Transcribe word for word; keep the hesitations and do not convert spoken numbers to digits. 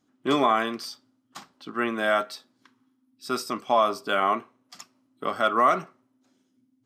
new lines to bring that system pause down. Go ahead, run.